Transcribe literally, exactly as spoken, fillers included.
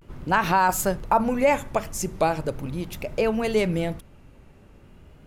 Na raça, a mulher participar da política é um elemento